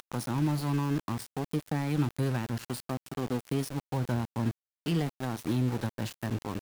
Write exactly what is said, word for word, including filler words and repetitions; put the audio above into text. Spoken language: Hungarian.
az Amazonon, a Spotify-on, a fővároshoz kapcsolódó Facebook oldalakon, illetve az én budapesten pont